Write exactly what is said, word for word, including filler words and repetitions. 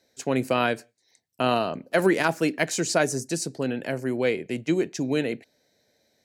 twenty-five. Um, every athlete exercises discipline in every way. They do it to win a